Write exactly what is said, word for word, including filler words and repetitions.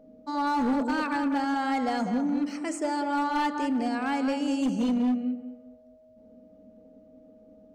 أعمالهم حسرات عليهم